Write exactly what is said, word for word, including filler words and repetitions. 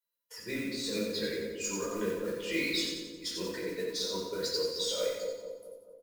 Thrift Cemetery, Sur Allen Street is located southwest of the site.